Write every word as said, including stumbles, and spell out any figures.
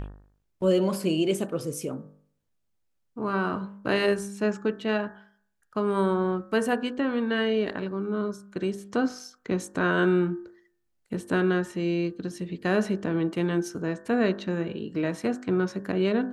podemos seguir esa procesión. Wow, pues se escucha como, pues aquí también hay algunos cristos que están, que están así crucificados y también tienen su de este, de hecho, de iglesias que no se cayeron.